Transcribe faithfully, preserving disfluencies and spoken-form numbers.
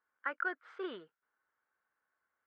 I could see.